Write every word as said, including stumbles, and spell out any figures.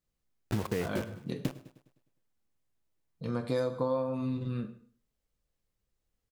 Ok, A ok. ver, yo, yo me quedo con